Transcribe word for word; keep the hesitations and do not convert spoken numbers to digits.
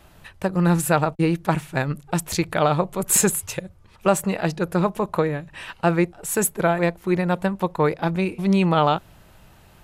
tak ona vzala její parfém a stříkala ho po cestě. Vlastně až do toho pokoje, aby sestra, jak půjde na ten pokoj, aby vnímala,